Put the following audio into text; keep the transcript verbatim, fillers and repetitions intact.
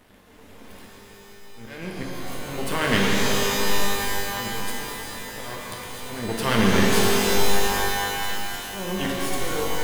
What timing? What timing?